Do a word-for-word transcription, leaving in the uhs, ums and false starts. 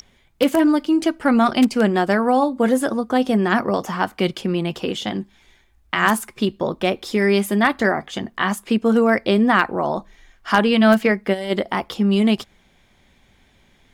If I'm looking to promote into another role, what does it look like in that role to have good communication? Ask people, get curious in that direction. Ask people who are in that role. How do you know if you're good at communicating?